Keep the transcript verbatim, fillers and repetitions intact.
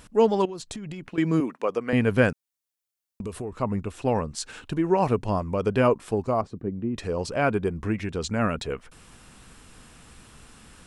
Romola was too deeply moved by the main event before coming to Florence to be wrought upon by the doubtful gossiping details added in Brigida's narrative.